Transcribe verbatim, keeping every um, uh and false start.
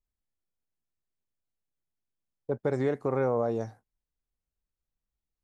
Se perdió el correo, vaya.